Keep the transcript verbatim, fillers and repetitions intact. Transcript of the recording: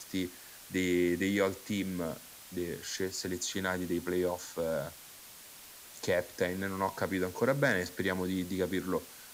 dei, degli all team, dei selezionati dei playoff eh, captain. Non ho capito ancora bene, speriamo di, di capirlo